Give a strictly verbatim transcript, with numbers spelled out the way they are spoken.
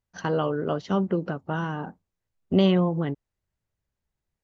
ค่ะเราเราชอบดูแบบว่าแนวเหมือน